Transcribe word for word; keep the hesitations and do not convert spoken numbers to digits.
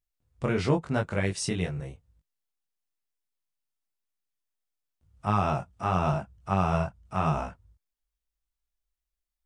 Прыжок на край Вселенной. А, а, а, а.